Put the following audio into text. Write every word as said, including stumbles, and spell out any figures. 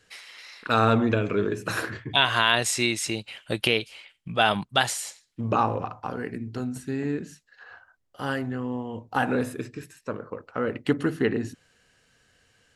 Ah, mira, al revés. Ajá, sí, sí. Ok, vamos, vas. Va, va. A ver, entonces. Ay, no. Ah, no, es, es que este está mejor. A ver, ¿qué prefieres?